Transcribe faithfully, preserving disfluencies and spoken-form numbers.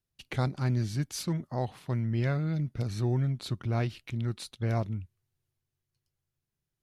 Kann eine Sitzung auch von mehreren Personen zugleich genutzt werden?